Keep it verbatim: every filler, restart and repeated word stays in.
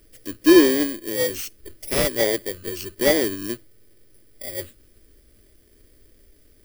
The goal is to turn up invisibility of